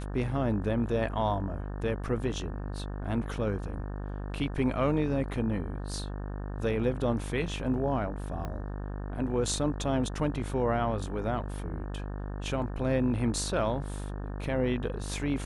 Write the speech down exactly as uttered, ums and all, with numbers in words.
left behind them their armor, their provisions, and clothing, keeping only their canoes. They lived on fish and wildfowl, and were sometimes twenty-four hours without food. Champlain himself carried three